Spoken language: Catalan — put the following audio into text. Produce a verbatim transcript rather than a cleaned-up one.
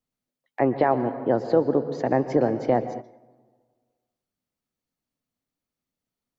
En Jaume i el seu grup seran silenciats.